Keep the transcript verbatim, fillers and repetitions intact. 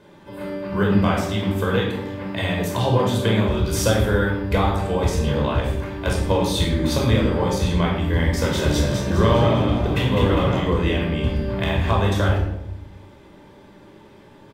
Written by Stephen Furtick, and it's all about just being able to decipher God's voice in your life, as opposed to some of the other voices you might be hearing, such as your own, the people around you, or the enemy, and how they try to